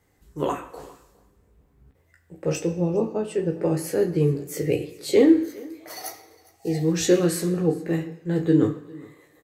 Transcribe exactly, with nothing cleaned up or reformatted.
vlaku. Pošto u ovo hoću da posadim cveće, izbušila sam rupe na dnu.